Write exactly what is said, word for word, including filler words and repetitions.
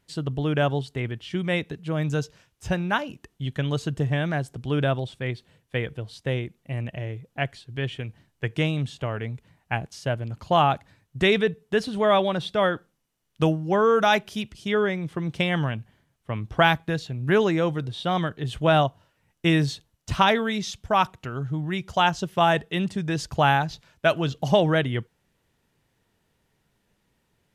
of the Blue Devils, David Shoemate, that joins us tonight. You can listen to him as the Blue Devils face Fayetteville State in a exhibition. The game starting at seven o'clock. David, this is where I want to start. The word I keep hearing from Cameron, from practice and really over the summer as well, is Tyrese Proctor, who reclassified into this class that was already a